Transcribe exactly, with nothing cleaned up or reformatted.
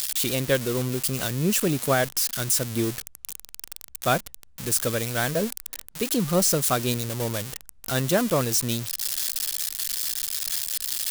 She entered the room looking unusually quiet and subdued. But, discovering Randall, became herself again in a moment and jumped on his knee.